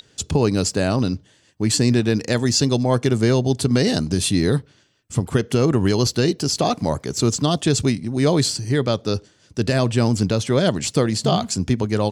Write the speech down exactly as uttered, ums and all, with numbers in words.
pulling us down, and we've seen it in every single market available to man this year, from crypto to real estate to stock market. So it's not just, we we always hear about the, the Dow Jones Industrial Average, thirty stocks, mm-hmm. and people get all